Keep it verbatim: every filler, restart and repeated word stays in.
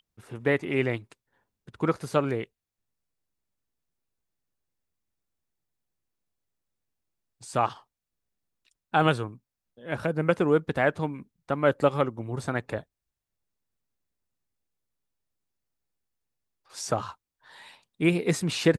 في بداية ايه لينك بتكون اختصار لايه؟ صح. امازون، خدمات الويب بتاعتهم تم اطلاقها للجمهور سنة كام؟ صح. ايه اسم الشركة